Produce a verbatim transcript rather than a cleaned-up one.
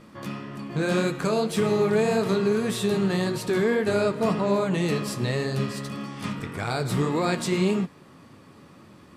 The Cultural Revolution then stirred up a hornet's nest. The gods were watching.